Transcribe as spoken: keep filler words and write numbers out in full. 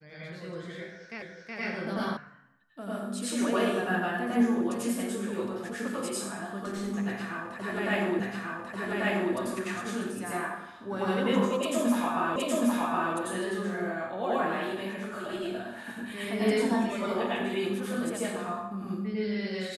人所以我是 get get 得到。嗯，其实我也一般般，但是我之前就是有个同事特别喜欢喝珍珠奶茶，他就带着我奶茶，他就带着我就是尝试了几家，我也没有说被种草吧，被种草吧，我觉得就是偶尔来一杯还是可以的。但是就像你说的，我感觉也不是很健康。嗯，对对对对，